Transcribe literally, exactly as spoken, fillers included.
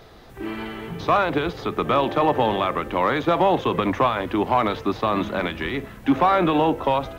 Scientists at the Bell Telephone Laboratories have also been trying to harness the sun's energy to find a low-cost